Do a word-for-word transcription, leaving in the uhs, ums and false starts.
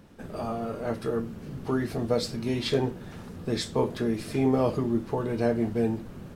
Uh, after a brief investigation, they spoke to a female who reported having been